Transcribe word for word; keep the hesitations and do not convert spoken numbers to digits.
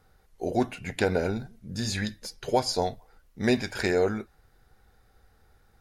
Route du Canal, dix-huit, trois cents Ménétréol